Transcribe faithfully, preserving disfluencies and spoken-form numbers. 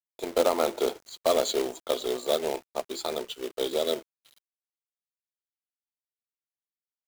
temperamenty. Spala się w każdym zdaniu napisanym czy wypowiedzianym.